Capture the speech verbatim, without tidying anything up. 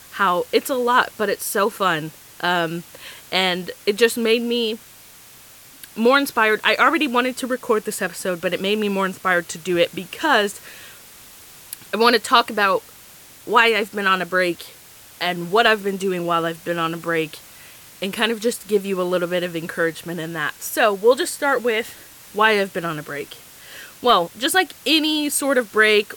how it's a lot, but it's so fun. Um, and it just made me more inspired. I already wanted to record this episode, but it made me more inspired to do it because I want to talk about why I've been on a break and what I've been doing while I've been on a break, and kind of just give you a little bit of encouragement in that. So we'll just start with why I've been on a break. Well, just like any sort of break